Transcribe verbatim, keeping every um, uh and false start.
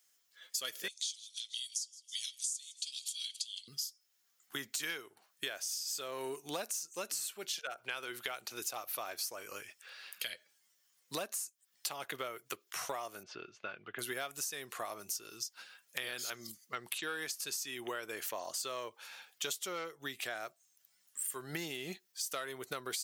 So I think that means we have the same top five teams. We do, yes. So let's let's switch it up now that we've gotten to the top five slightly. Okay. Let's talk about the provinces then, because we have the same provinces, and yes. I'm I'm curious to see where they fall. So just to recap, for me, starting with number